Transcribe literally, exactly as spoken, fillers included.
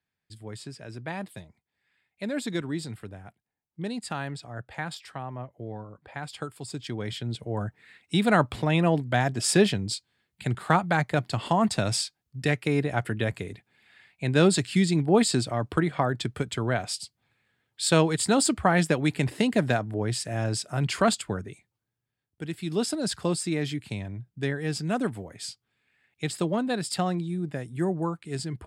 voices as a bad thing. And there's a good reason for that. Many times our past trauma or past hurtful situations or even our plain old bad decisions can crop back up to haunt us decade after decade. And those accusing voices are pretty hard to put to rest. So it's no surprise that we can think of that voice as untrustworthy. But if you listen as closely as you can, there is another voice. It's the one that is telling you that your work is important.